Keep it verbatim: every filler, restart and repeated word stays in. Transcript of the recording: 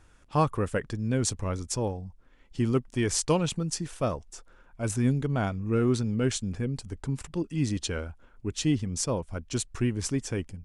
Harker affected no surprise at all. He looked the astonishment he felt as the younger man rose and motioned him to the comfortable easy-chair which he himself had just previously taken.